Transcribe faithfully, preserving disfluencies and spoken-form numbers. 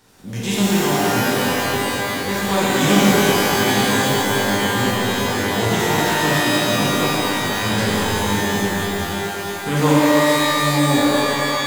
뮤지션들도 페스티벌 이름을 그래서